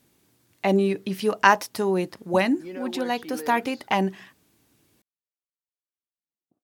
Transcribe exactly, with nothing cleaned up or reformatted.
And you, if you add to it, when you know would you like to start lives? it? And